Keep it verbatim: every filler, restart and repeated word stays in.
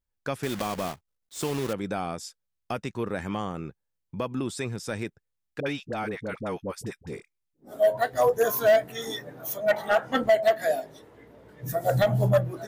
कफिल बाबा, सोनू रविदास, अतिकुर रहमान, बबलू सिंह सहित कई कार्यकर्ता उपस्थित थे। बैठक का उद्देश्य है कि संगठनात्मक बैठक है। आज संगठन को मजबूती